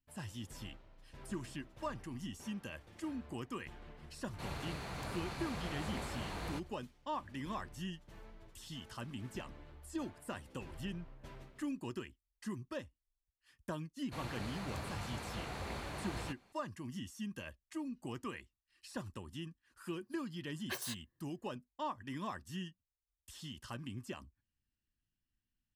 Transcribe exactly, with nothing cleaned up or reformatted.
在一起就是万众一心的中国队。上抖音和六亿人一起夺冠二零二一，体坛名将就在抖音。中国队准备，当亿万个你我在一起，就是万众一心的中国队。上抖音和六亿人一起夺冠二零二一，体坛名将。